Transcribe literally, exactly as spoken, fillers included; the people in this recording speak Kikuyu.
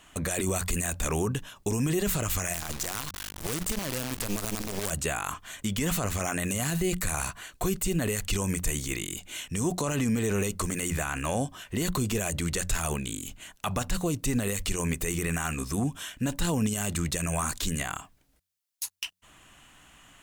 Ngari wa Kenyatta Road urumirire barabara ya nja kwa itina ria mita magana mũgwanja igira barabara nene ya Thika kwa itina ria kilomita igiri ni gukora riumiriro ria ikumi na ithano ria kuigira Juja tauni abata kwa itina ria kilomita igiri na nuthu na tauni ya Juja no wakinya.